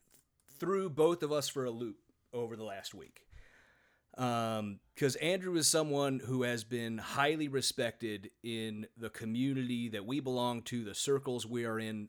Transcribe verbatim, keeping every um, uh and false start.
threw both of us for a loop over the last week. Um, because Andrew is someone who has been highly respected in the community that we belong to, the circles we are in,